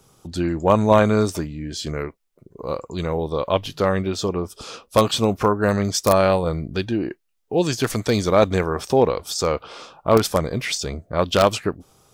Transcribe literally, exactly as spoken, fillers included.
do one-liners. They use, you know, uh, you know, all the object-oriented sort of functional programming style, and they do all these different things that I'd never have thought of. So I always find it interesting. Our JavaScript